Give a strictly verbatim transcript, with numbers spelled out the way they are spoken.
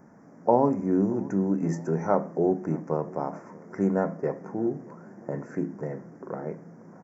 All you do is to help old people bath, clean up their poo, and feed them, right?